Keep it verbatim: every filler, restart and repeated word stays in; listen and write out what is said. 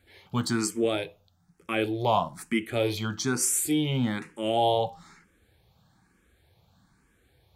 which is what I love, because you're just seeing it all